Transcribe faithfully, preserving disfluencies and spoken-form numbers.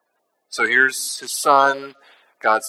So here's his son. God's